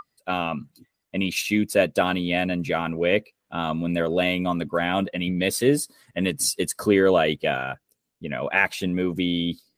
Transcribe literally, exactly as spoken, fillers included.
um, and he shoots at Donnie Yen and John Wick um, when they're laying on the ground, and he misses, and it's it's clear like uh, you know action movie